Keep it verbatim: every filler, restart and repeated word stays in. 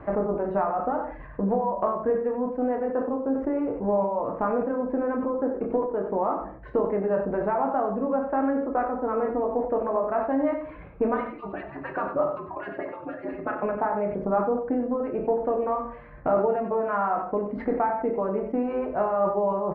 како за државата во предреволуционерните процеси, во самиот револуционерен процес и после тоа што ќе биде со државата. Од друга страна исто така се наметнува повторно прашање, имајќи го пред дека поред се имавме парламентарни и председателски избори и повторно голем број на политички партии и коалиции во